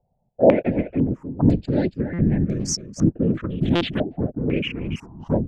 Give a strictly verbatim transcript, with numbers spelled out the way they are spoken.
All of the information and services of corporations